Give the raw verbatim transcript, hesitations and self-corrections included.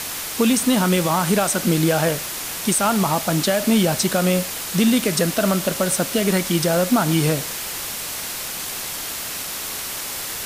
Police ने हमें वहां हिरासत में लिया है। किसान महापंचायत ने याचिका में दिल्ली के जंतर मंतर पर सत्याग्रह की इजाज़त मांगी है।